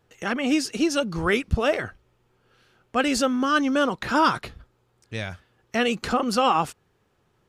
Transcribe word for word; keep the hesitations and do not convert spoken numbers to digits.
I mean, he's he's a great player, but he's a monumental cock. Yeah. And he comes off